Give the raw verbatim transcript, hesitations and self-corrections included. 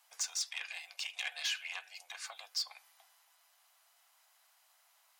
Es wäre hingegen eine schwerwiegende Verletzung.